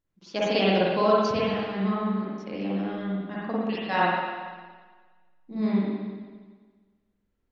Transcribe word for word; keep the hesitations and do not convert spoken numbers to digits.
Ya sería otro coche, no, no, sería más, más complicado. Mm.